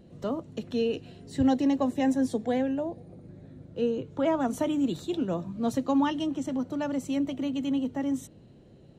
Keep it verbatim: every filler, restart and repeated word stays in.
Es que si uno tiene confianza en su pueblo, eh, puede avanzar y dirigirlo. No sé cómo alguien que se postula a presidente cree que tiene que estar en...